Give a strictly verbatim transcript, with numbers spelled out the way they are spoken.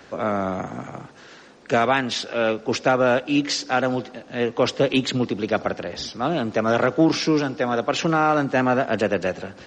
eh, que abans eh, costava X, ara eh, costa X multiplicat per tres, vale? En tema de recursos, en tema de personal, en tema de etcètera, etcètera.